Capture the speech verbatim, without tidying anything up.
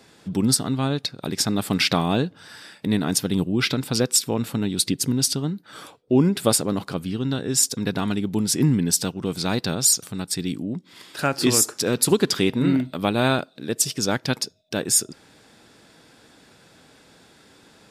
Bundesanwalt Alexander von Stahl in den einstweiligen Ruhestand versetzt worden von der Justizministerin. Und was aber noch gravierender ist, der damalige Bundesinnenminister Rudolf Seiters von der C D U zurück. ist äh, zurückgetreten, mhm. weil er letztlich gesagt hat, da ist